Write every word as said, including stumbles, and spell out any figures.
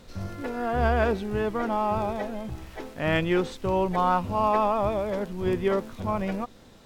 Yes, River Nile, and you stole my heart with your cunning